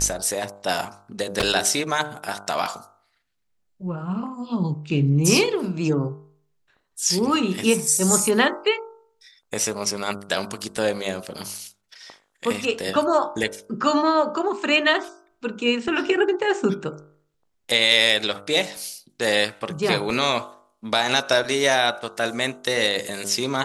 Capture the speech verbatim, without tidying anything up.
alzarse hasta, desde la cima hasta abajo. ¡Wow! ¡Qué nervio! Sí, Uy, ¿y es es, emocionante? es emocionante, da un poquito de miedo, pero Porque, este, ¿cómo, le- cómo, cómo frenas? Porque eso es lo que de repente da susto. eh, los pies, de- porque Ya. uno va en la tablilla totalmente encima